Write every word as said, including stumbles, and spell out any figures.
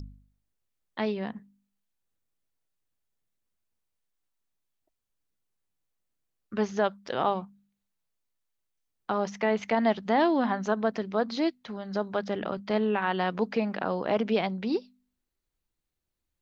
ايوه. بالظبط اه. اه سكاي سكانر ده، وهنظبط البادجت ونظبط الاوتيل على بوكينج او اير بي ان بي.